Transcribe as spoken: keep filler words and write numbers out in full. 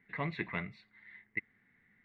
consequence